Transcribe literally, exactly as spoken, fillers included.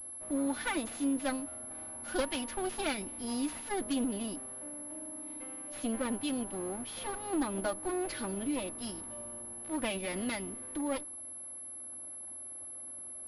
武汉新增河北出现疑似病例。新冠病毒凶猛的攻城略地，不给人们多